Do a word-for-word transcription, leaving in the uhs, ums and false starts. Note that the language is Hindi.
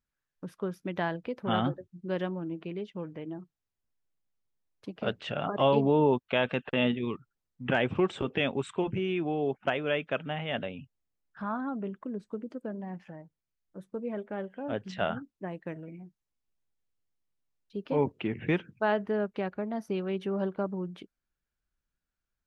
उसको उसमें डाल के थोड़ा हाँ। गरम गर्म होने के लिए छोड़ देना। ठीक है। अच्छा, और और एक वो क्या कहते हैं, जो ड्राई फ्रूट्स होते हैं उसको भी वो फ्राई व्राई करना है या नहीं? हाँ हाँ बिल्कुल, उसको भी तो करना है फ्राई। उसको भी हल्का हल्का घी अच्छा। में फ्राई कर लेना। ठीक है। ओके, फिर? बाद अ, क्या करना, सेवई जो हल्का भूज